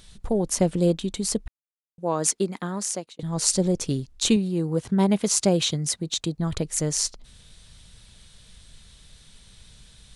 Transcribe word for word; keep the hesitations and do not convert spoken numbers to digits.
Reports have led you to suppose was in our section hostility to you with manifestations which did not exist.